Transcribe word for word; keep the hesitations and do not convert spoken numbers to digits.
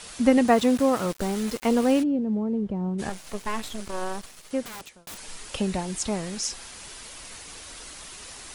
Then a bedroom door opened, and a lady in a morning gown of the fashionable Cleopatra came downstairs.